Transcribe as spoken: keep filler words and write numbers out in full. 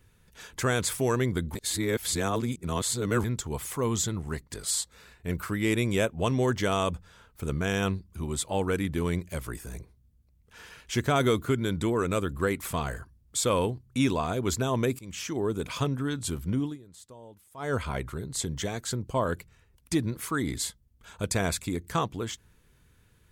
transforming the Ciefciali into a frozen rictus and creating yet one more job for the man who was already doing everything. Chicago couldn't endure another great fire, so Eli was now making sure that hundreds of newly installed fire hydrants in Jackson Park didn't freeze, a task he accomplished